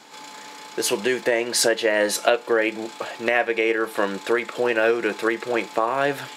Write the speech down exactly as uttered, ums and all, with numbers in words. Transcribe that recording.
This will do things such as upgrade Navigator from three point oh to three point five.